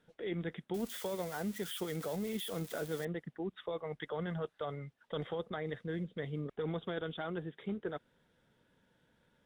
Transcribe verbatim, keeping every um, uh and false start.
eben der Geburtsvorgang an sich schon im Gang ist und also wenn der Geburtsvorgang begonnen hat, dann, dann fährt man eigentlich nirgends mehr hin. Da muss man ja dann schauen, dass das Kind dann